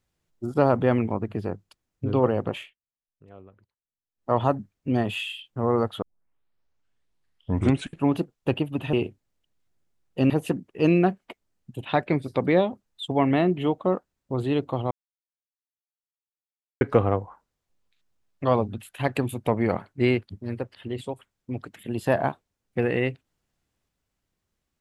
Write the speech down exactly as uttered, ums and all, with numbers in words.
الذهب بيعمل معجزات. دور يا بالظبط. باشا. يلا بينا. او حد ماشي هقول لك سؤال. مهم. تمسك ريموت التكييف بتحب ايه؟ ان تحسب انك تتحكم في الطبيعة، سوبرمان، جوكر، وزير الكهرباء. الكهرباء. غلط. بتتحكم في الطبيعة ليه؟ لان انت بتخليه سخن، ممكن تخليه ساقع كده ايه.